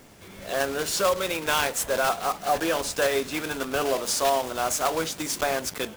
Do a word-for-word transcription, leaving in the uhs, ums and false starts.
And there's so many nights that I, I, I'll be on stage, even in the middle of a song, and I, I wish these fans could